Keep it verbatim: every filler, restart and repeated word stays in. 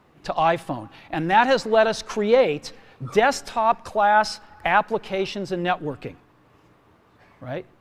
to iPhone. And that has let us create desktop class applications and networking, right?